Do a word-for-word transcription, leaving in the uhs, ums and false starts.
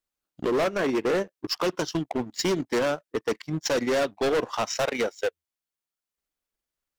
Nolanahi ere, euskaltasun kontzientea eta ekintzailea gogor jazarria zen.